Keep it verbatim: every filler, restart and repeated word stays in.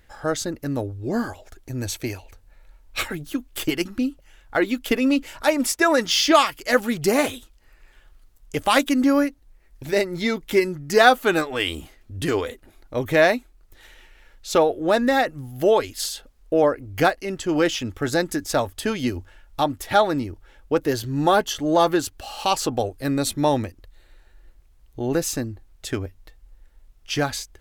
person in the world in this field. Are you kidding me? Are you kidding me? I am still in shock every day. If I can do it, then you can definitely do it, okay? So when that voice or gut intuition presents itself to you, I'm telling you, with as much love as possible in this moment, listen to it. Just